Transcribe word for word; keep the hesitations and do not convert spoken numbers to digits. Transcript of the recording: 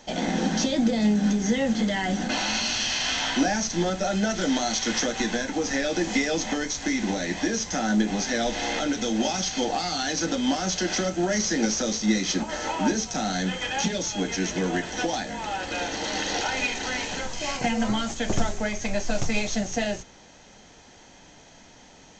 And kid didn't deserve to die. Last month, another monster truck event was held at Galesburg Speedway. This time it was held under the watchful eyes of the Monster Truck Racing Association. This time, kill switchers were required. And the Monster Truck Racing Association says